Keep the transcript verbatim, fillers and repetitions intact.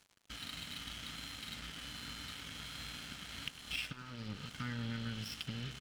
Child, if I remember this game.